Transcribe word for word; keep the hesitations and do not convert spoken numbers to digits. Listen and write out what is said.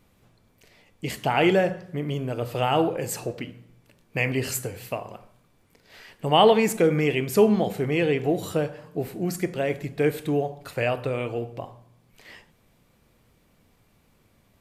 Ich teile mit meiner Frau ein Hobby, nämlich das Töfffahren. Normalerweise gehen wir im Sommer für mehrere Wochen auf ausgeprägte Töfftour quer durch Europa.